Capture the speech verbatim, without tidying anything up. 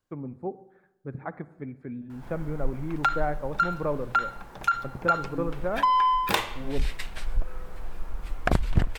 من فوق بتتحكم في في الشامبيون او الهيرو بتاعك او اسمهم براولر بتاعك. فانت بتلعب البراولر بتاعك و